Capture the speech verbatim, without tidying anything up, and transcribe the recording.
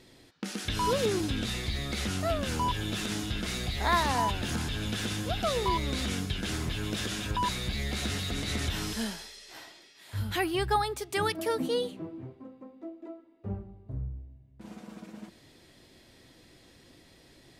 Are you going to do it, Kooky?